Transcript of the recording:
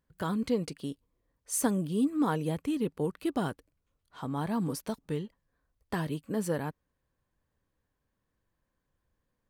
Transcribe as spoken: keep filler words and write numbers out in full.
Accountant کی سنگین مالیاتی رپورٹ کے بعد ہمارا مستقبل تاریک نظر آتا ہے۔